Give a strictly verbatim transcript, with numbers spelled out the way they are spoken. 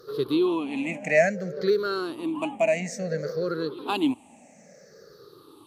El objetivo es ir creando un clima en Valparaíso de mejor ánimo.